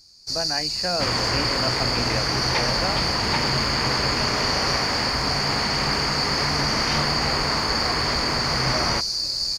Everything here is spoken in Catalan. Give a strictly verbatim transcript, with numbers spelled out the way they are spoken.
Banaixer al si d'una família burgesa.